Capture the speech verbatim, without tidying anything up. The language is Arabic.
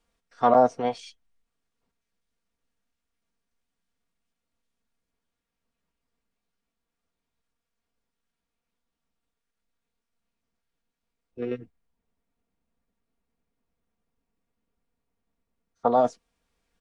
خلاص ماشي. مم. خلاص.